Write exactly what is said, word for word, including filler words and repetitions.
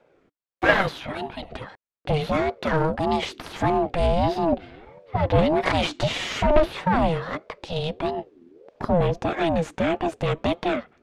Meerschweinchen, dieser Token ist von Besen, würde ein richtig schönes Feuer abgeben, brüllte eines Tages der Bäcker.